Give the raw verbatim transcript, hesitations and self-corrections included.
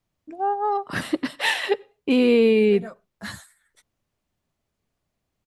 No. Y Pero,